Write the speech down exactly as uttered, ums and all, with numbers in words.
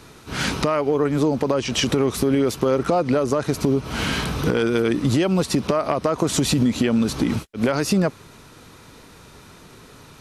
та організовано подачу чотирьох стволів ес пе ер ка для захисту ємності, а також сусідніх ємностей. Для гасіння